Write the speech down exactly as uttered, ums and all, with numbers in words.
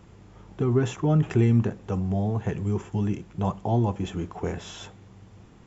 The restaurant claimed that the mall had wilfully ignored all of its requests.